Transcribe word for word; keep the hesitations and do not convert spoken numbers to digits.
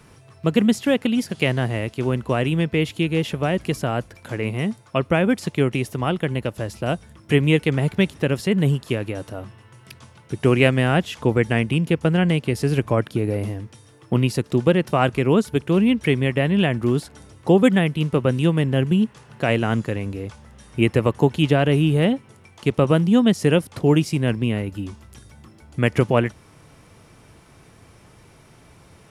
मगर mister Achilles का कहना है कि वो इंक्वायरी में पेश किए गए शवायद के साथ खड़े हैं और प्राइवेट सिक्योरिटी इस्तेमाल करने का फैसला प्रीमियर के महकमे की तरफ से नहीं किया गया था। विक्टोरिया में आज कोविड नाइन्टीन के पंद्रह नए केसेस रिकॉर्ड किए गए हैं। उन्नीस अक्टूबर इतवार के रोज़ Victorian premiere Daniel Andrews Covid nineteen पाबंदियों में नरमी का ऐलान करेंगे। ये तवक्को की जा रही है कि पाबंदियों में सिर्फ थोड़ी सी नरमी आएगी। मेट्रोपॉलिटन